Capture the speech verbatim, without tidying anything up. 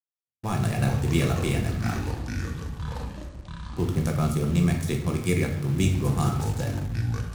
Vainaja näytti vielä pienemmältä. Tutkintakansion nimeksi oli kirjattu Viggo Hansen.